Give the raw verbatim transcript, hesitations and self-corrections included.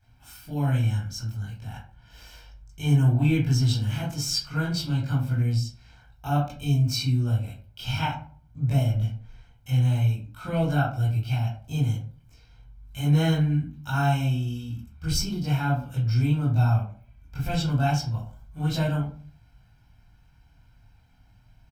four a.m., something like that, in a weird position. I had to scrunch my comforters up into like a cat bed, and I curled up like a cat in it. And then I proceeded to have a dream about professional basketball, in which I don't